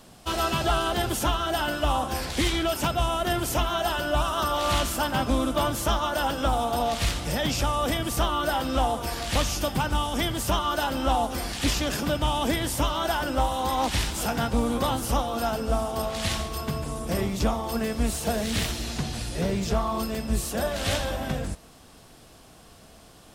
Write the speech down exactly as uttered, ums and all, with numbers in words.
sana kurban sarallah ey şahim sarallah dost و پناهim sarallah işıklı mahi sarallah sana kurban sarallah ey canım Hüseyin ey canım Hüseyin